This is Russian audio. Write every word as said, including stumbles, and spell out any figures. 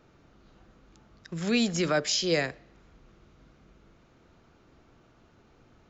выйди вообще